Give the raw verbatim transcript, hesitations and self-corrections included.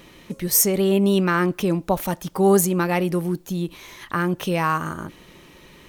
più sereni ma anche un po' faticosi, magari dovuti anche a